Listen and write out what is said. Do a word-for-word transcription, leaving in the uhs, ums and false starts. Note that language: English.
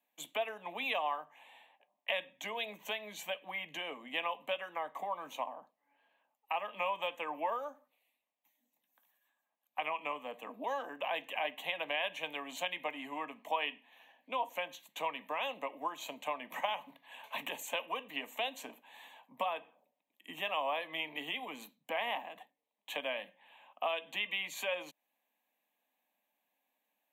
better than we are at doing things that we do, you know, better than our corners are. I don't know that there were. I don't know that there were. I, I can't imagine there was anybody who would have played, no offense to Tony Brown, but worse than Tony Brown. I guess that would be offensive. But, you know, I mean, he was bad today. Uh, D B says,